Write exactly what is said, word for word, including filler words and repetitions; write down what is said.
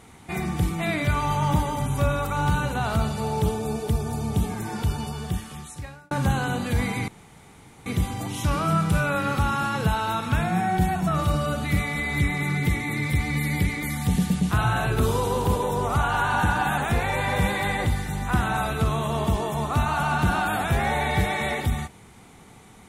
Et on fera l'amour jusqu'à la nuit. On chantera la mélodie. Aloha, hey, aloha, hey.